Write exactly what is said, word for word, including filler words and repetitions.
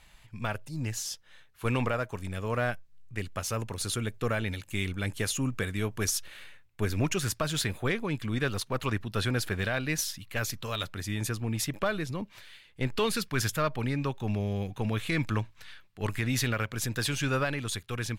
Martínez fue nombrada coordinadora del pasado proceso electoral en el que el blanquiazul perdió pues pues muchos espacios en juego, incluidas las cuatro diputaciones federales y casi todas las presidencias municipales, ¿no? Entonces, pues estaba poniendo como, como ejemplo, porque dicen la representación ciudadana y los sectores